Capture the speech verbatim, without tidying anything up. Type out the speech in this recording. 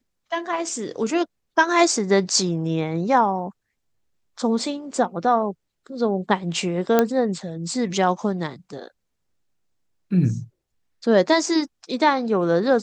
刚开始我觉得刚开始的几年要重新找到那种感觉跟认成是比较困难的。嗯，对，但是一旦有了热